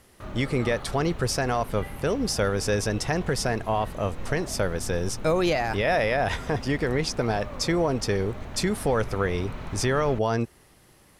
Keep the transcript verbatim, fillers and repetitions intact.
You can get twenty percent off of film services and ten percent off of print services. Oh, yeah. Yeah, yeah. You can reach them at two one two, two four three, zero one...